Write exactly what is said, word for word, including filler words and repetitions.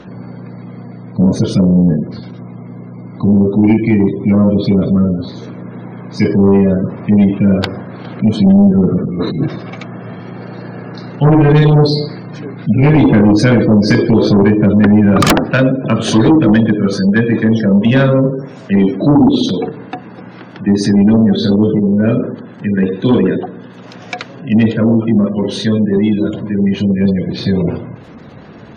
conocerse en un momento, como descubrir que lavándose las manos se podía evitar un sinnúmero de patologías. Hoy debemos revitalizar el concepto sobre estas medidas tan absolutamente trascendentes que han cambiado el curso de ese binomio salud-enfermedad en la historia, en esta última porción de vida de un millón de años que lleva.